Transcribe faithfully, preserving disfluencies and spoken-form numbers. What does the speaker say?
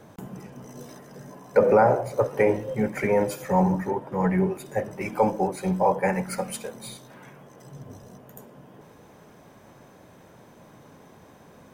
The plants obtain nutrients from root nodules and decomposing organic substance.